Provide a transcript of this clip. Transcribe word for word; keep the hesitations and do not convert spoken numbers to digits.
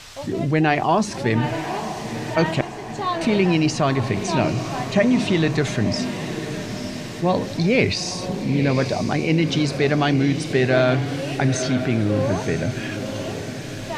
When I ask them, okay, feeling any side effects? No. Can you feel a difference? Well, yes. You know what, my energy is better, my mood's better, I'm sleeping a little bit better.